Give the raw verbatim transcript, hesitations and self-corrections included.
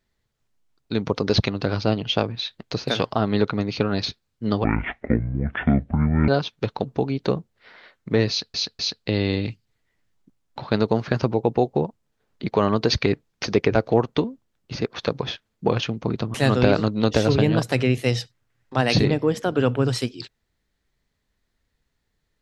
Lo importante es que no te hagas daño, ¿sabes? Entonces, o- Claro. a mí lo que me dijeron es, no vayas, ves con poquito, ves s- s- eh, cogiendo confianza poco a poco y cuando notes que se te queda corto, dice, hostia, pues voy a subir un poquito más, no Claro, te, haga- no, ir no te hagas subiendo daño. hasta que dices, vale, aquí me Sí, cuesta, pero puedo seguir.